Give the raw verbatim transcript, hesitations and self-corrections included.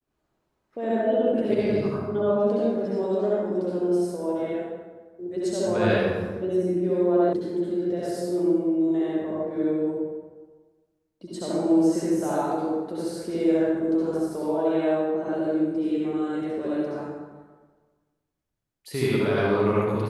Poi era bello perché una volta che potevo aver raccontato una storia, invece a volte, Beh, per esempio, guarda, tutto il testo non, non è proprio, diciamo, sensato, piuttosto che racconta una storia o parla di un tema di attualità. sì, vabbè, lo racconta